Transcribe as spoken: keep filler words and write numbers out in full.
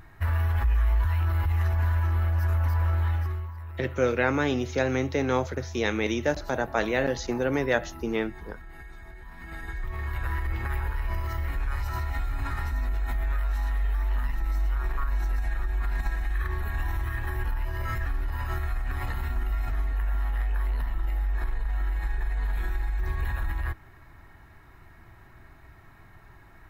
El programa inicialmente no ofrecía medidas para paliar el síndrome de abstinencia.